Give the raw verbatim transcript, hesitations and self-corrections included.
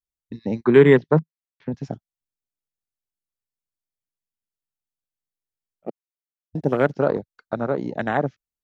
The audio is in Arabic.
إن Inglourious Basterds ألفين وتسعة. أنت اللي غيّرت رأيك، أنا رأيي أنا عارف